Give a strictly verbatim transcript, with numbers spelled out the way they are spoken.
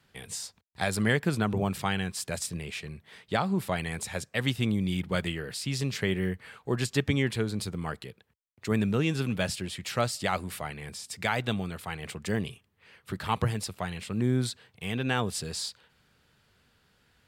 As America's number one finance destination, Yahoo Finance has everything you need, whether you're a seasoned trader or just dipping your toes into the market. Join the millions of investors who trust Yahoo Finance to guide them on their financial journey. For comprehensive financial news and analysis,